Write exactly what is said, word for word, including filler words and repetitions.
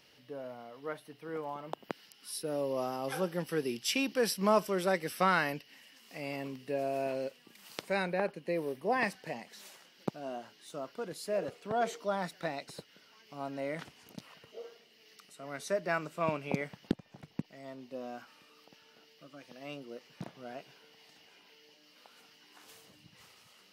uh, rusted through on them. So uh, I was looking for the cheapest mufflers I could find, and uh, found out that they were glass packs. Uh, so I put a set of Thrush glass packs on there. So I'm going to set down the phone here and uh, look like I can angle it right.